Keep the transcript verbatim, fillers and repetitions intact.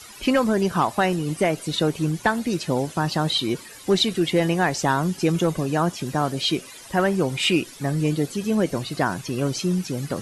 听众朋友你好，欢迎您再次收听当地球发烧时，我是主持人林尔翔。节目中朋友邀请到的是台湾永续能源基金会董事长简佑新简董